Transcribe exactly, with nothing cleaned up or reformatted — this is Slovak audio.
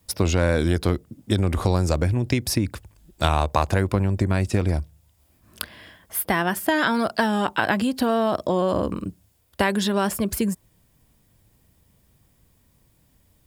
To, že je to jednoducho len zabehnutý psík a pátrajú po ňom tí majitelia? Stáva sa. Ono, ak je to o, tak, že vlastne psík